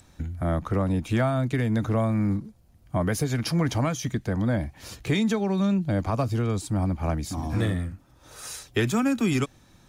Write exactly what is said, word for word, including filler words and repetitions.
음. 어, 그런 이 뒤안길에 있는 그런 어, 메시지를 충분히 전할 수 있기 때문에 개인적으로는 네, 받아들여졌으면 하는 바람이 있습니다. 아, 네. 예전에도 이런